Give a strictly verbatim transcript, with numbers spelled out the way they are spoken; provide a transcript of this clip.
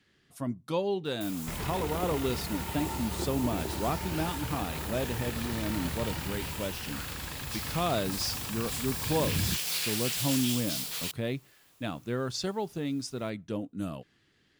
From Golden, Colorado listener, thank you so much. Rocky Mountain High, glad to have you in, and what a great question. Because you're you're close, so let's hone you in, okay? Now, there are several things that I don't know.